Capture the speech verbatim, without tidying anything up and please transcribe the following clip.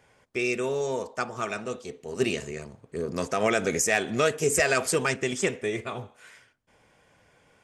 pero estamos hablando que podrías, digamos. Eh, No estamos hablando que sea, no es que sea la opción más inteligente, digamos.